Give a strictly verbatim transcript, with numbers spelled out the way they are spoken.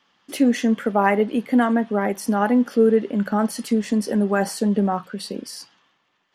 The Constitution provided economic rights not included in constitutions in the Western democracies.